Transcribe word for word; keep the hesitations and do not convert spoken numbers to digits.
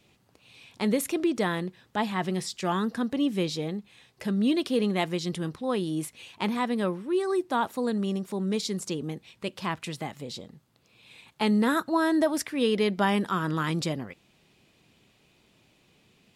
And this can be done by having a strong company vision, communicating that vision to employees, and having a really thoughtful and meaningful mission statement that captures that vision. And not one that was created by an online generator.